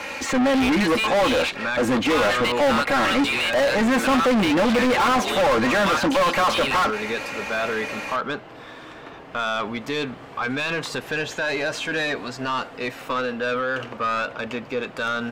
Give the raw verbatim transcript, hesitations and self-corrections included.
and then re-record it as a duet with Paul McCartney. Uh, is this something nobody asked for? The journalist and broadcaster Pat... to get to the battery compartment. Uh, we did, I managed to finish that yesterday. It was not a fun endeavor, but I did get it done.